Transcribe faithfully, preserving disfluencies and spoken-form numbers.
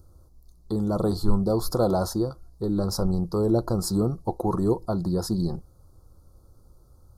En la región de Australasia, el lanzamiento de la canción ocurrió al día siguiente.